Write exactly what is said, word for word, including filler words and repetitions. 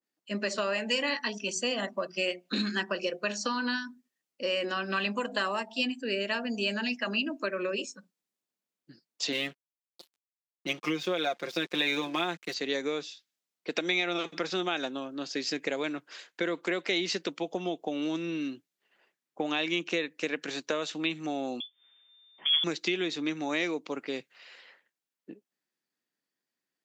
empezó a vender a, al que sea, a cualquier, a cualquier persona. Eh, no, no le importaba a quién estuviera vendiendo en el camino, pero lo hizo. Sí. Incluso a la persona que le ayudó más, que sería Gus, que también era una persona mala, no, no se dice que era bueno, pero creo que ahí se topó como con un con alguien que, que representaba su mismo, mismo estilo y su mismo ego, porque